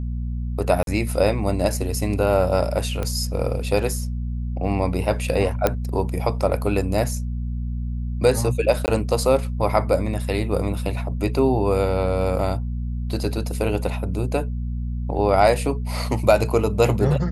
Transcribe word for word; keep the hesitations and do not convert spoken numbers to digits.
وتعذيب، فاهم؟ وان آسر ياسين ده اشرس آه، شرس، وما بيحبش اي حد وبيحط على كل الناس. بس اه. وفي الاخر انتصر وحب امينه خليل، وامينه خليل حبته، و توته توته فرغت الحدوته وعاشوا بعد كل الضرب ده.